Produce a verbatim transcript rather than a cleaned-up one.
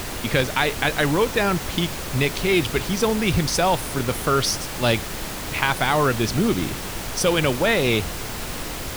because I, I, I wrote down peak Nick Cage, but he's only himself for the first like half hour of this movie. So in a way,